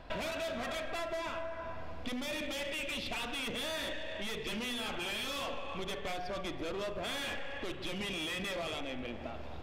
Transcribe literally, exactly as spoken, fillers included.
घर घर भटकता था कि मेरी बेटी की शादी है, ये जमीन आप ले लो, मुझे पैसों की जरूरत है, तो जमीन लेने वाला नहीं मिलता था।